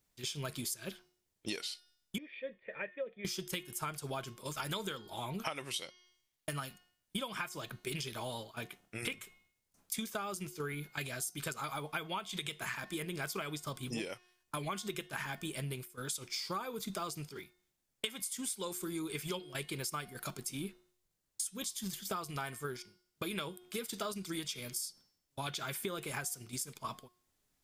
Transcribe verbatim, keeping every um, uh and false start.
edition, like you said. Yes. You should. T- I feel like you should take the time to watch both. I know they're long. one hundred percent. And like, you don't have to like binge it all. Like, mm. pick two thousand three, I guess, because I, I I want you to get the happy ending. That's what I always tell people. Yeah. I want you to get the happy ending first. So try with two thousand three. If it's too slow for you, if you don't like it and it's not your cup of tea, switch to the two thousand nine version. But, you know, give two thousand three a chance. Watch. I feel like it has some decent plot points.